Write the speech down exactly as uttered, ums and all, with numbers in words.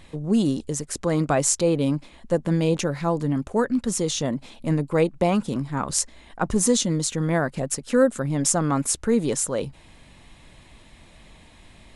We is explained by stating that the Major held an important position in the great banking house, a position Mister Merrick had secured for him some months previously.